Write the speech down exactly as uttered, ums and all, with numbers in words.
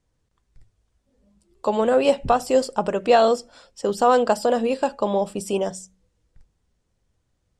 Como no había espacios apropiados, se usaban casonas viejas como oficinas.